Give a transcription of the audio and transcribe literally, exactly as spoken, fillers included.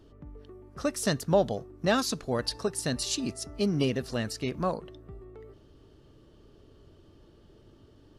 ClickSense Mobile now supports ClickSense Sheets in native landscape mode.